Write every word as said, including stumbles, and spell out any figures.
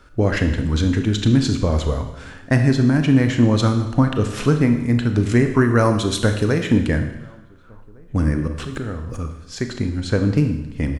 Washington was introduced to Missus Boswell, and his imagination was on the point of flitting into the vapory realms of speculation again, when a lovely girl of sixteen or seventeen came